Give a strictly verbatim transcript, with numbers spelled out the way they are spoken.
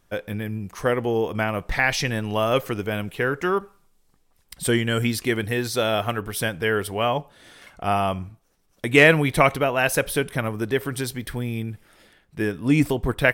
a, an incredible amount of passion and love for the Venom character. So, you know, he's given his uh, one hundred percent there as well. Um, again, we talked about last episode kind of the differences between the lethal protection